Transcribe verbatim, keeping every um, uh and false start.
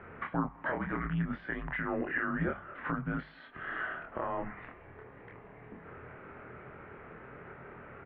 We're probably going to be in the same general area for this um,